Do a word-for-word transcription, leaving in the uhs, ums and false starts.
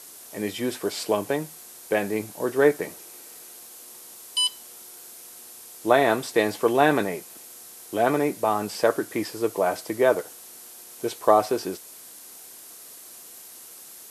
and is used for slumping, bending, or draping. LAM stands for laminate. Laminate bonds separate pieces of glass together. This process is